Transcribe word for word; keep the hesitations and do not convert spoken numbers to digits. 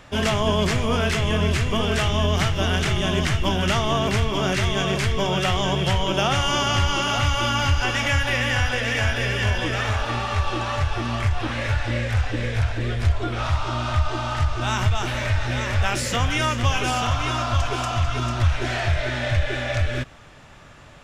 دستا میاد بالا.